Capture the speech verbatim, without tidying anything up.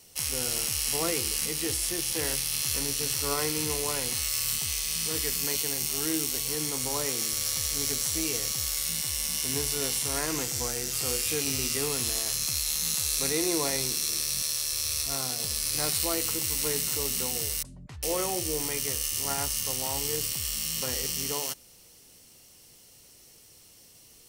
the blade. It just sits there and it's just grinding away. Look, it's making a groove in the blade. You can see it. And this is a ceramic blade, so it shouldn't be doing that. But anyway, uh, that's why clipper blades go dull. Oil will make it last the longest, but if you don't